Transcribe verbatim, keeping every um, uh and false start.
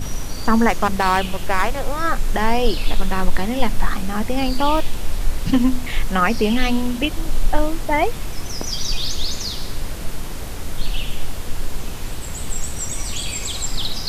Xong lại còn đòi một cái nữa. Đây, lại còn đòi một cái nữa là phải nói tiếng Anh tốt. Nói tiếng Anh biết. Ừ, đấy.